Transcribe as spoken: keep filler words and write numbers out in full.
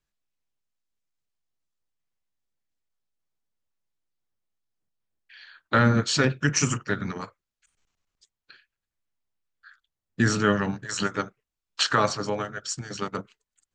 Ee, şey, Güç Yüzüklerini mi? İzliyorum, izledim. Çıkan sezonların hepsini izledim.